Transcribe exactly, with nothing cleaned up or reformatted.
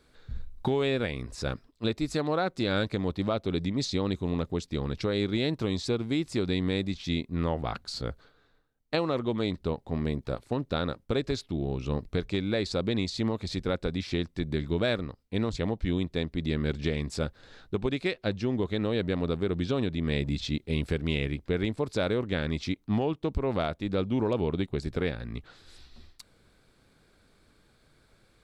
Coerenza. Letizia Moratti ha anche motivato le dimissioni con una questione, cioè il rientro in servizio dei medici Novax. È un argomento, commenta Fontana, pretestuoso, perché lei sa benissimo che si tratta di scelte del governo e non siamo più in tempi di emergenza. Dopodiché aggiungo che noi abbiamo davvero bisogno di medici e infermieri per rinforzare organici molto provati dal duro lavoro di questi tre anni.